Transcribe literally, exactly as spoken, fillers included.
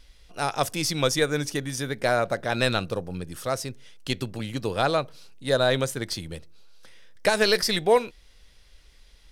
Αυτή η σημασία δεν σχετίζεται κατά κανέναν τρόπο με τη φράση και του πουλιού το γάλα, για να είμαστε εξηγημένοι. Κάθε λέξη λοιπόν